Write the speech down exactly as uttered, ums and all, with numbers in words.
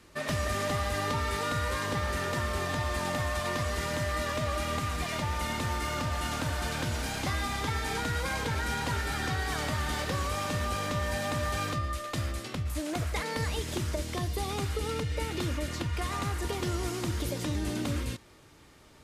近づける季節